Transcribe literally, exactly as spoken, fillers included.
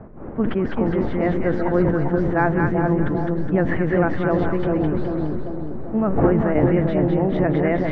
Porque escondeste estas coisas dos sábios e mudos, e as revelaste aos pequeninos. Uma coisa é ver de monte agreste